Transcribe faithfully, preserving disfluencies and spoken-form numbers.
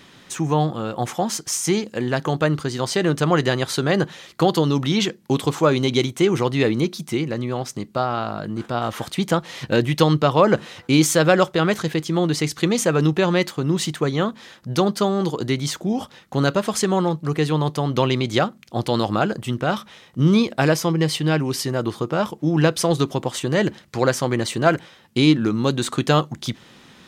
souvent euh, en France, c'est la campagne présidentielle, et notamment les dernières semaines, quand on oblige autrefois à une égalité, aujourd'hui à une équité, la nuance n'est pas, n'est pas fortuite, hein, euh, du temps de parole, et ça va leur permettre effectivement de s'exprimer, ça va nous permettre, nous citoyens, d'entendre des discours qu'on n'a pas forcément l'occasion d'entendre dans les médias, en temps normal, d'une part, ni à l'Assemblée nationale ou au Sénat, d'autre part, où l'absence de proportionnel pour l'Assemblée nationale et le mode de scrutin qui